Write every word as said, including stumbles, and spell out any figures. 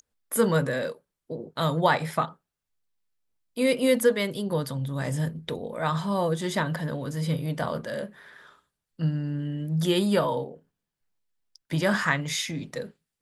这么的呃外放。因为因为这边英国种族还是很多，然后就像可能我之前遇到的，嗯，也有比较含蓄的，